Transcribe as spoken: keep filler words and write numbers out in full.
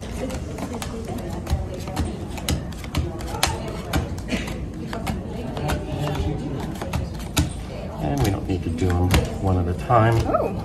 And we don't need to do them one at a time. Oh.